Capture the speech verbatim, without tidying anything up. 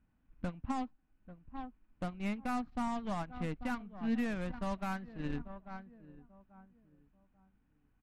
等泡等泡等年糕稍软且酱汁略为收干时，